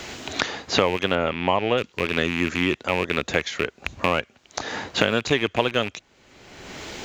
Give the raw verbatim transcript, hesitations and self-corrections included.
So we're going to model it, we're going to U V it, and we're going to texture it. All right. So I'm going to take a polygon